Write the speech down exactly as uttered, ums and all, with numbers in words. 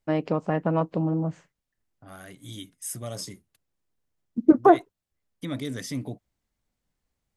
影響を与えたなと思います。はい、いい、素晴らしい。で、今現在進行